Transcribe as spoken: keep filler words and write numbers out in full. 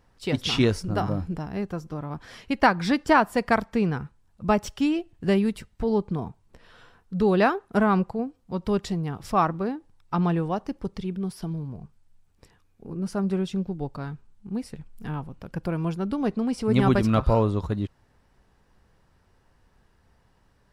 чесно. І чесно, да, да. Да, це здорово. І так, життя – це картина. Батьки дають полотно. Доля, рамку, оточення, фарби, а малювати потрібно самому. На самом деле, очень глубокая мысль, а, вот, о которой можно думать. Но мы сегодня Не будем батьках. На паузу ходить.